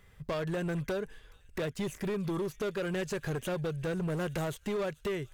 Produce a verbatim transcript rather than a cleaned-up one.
पाडल्यानंतर त्याची स्क्रीन दुरुस्त करण्याच्या खर्चाबद्दल मला धास्ती वाटते.